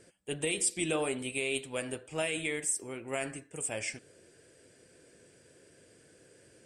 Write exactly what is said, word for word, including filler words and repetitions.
The dates below indicate when the players were granted professional status.